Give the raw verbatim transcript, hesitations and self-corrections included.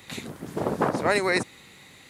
So anyways,